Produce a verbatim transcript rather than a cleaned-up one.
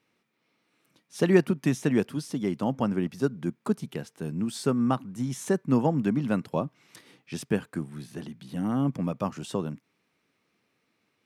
Salut à toutes et salut à tous, c'est Gaëtan pour un nouvel épisode de Coticast. Nous sommes mardi sept novembre deux mille vingt-trois. J'espère que vous allez bien. Pour ma part, je sors d'un